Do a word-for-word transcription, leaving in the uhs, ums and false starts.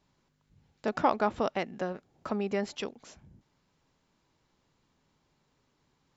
the crowd guffawed at the comedian's jokes